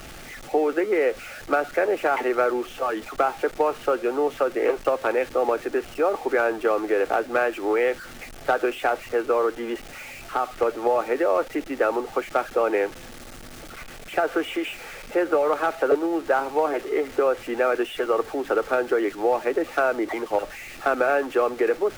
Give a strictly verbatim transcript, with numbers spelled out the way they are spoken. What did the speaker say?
حوزه مسکن شهری و روستایی تو بحث بازسازی و نوسازی انصافاً اقدامات بسیار خوبی انجام گرفت. از مجموعه صد و شصت هزار و دویست و هفتاد واحد آسیب دیدمون خوشبختانه شصت و شش هزار و هفتصد و نوزده واحد احداثی، نود و شش هزار و پانصد و پنجاه و یک واحد تعمیری اینها همه انجام گرفت.